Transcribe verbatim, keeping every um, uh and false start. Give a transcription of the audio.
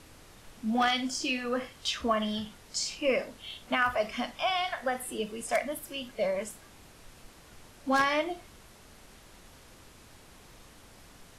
one to twenty-two. Now if I come in, let's see, if we start this week, there's one,